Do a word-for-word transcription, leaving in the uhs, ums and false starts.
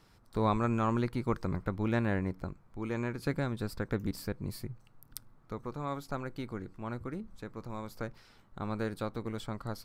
তো আমরা নর্মালি কী করতাম, একটা বুলিয়ান অ্যারে নিতাম। বুলিয়ান অ্যারের জায়গায় আমি জাস্ট একটা বিট সেট নিছি। তো প্রথম অবস্থায় আমরা কী করি, মনে করি যে প্রথম অবস্থায় আমাদের যতগুলো সংখ্যা আছে